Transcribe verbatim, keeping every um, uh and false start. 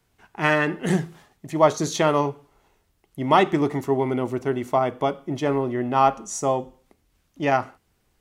And if you watch this channel, you might be looking for women over thirty-five, but in general, you're not. So yeah,